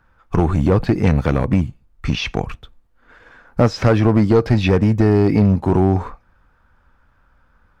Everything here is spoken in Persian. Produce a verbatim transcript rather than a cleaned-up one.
روحیات انقلابی پیش برد. از تجربیات جدید این گروه